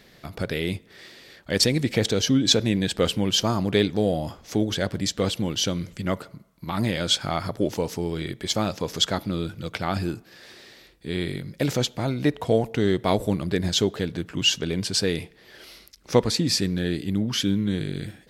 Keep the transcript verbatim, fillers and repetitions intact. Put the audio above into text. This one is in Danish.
et par dage. Og jeg tænker, at vi kaster os ud i sådan en spørgsmål-svar-model, hvor fokus er på de spørgsmål, som vi nok mange af os har, har brug for at få besvaret, for at få skabt noget, noget klarhed. Øh, allerførst bare lidt kort øh, baggrund om den her såkaldte Plus Valenza-sag. For præcis en, øh, en uge siden, øh,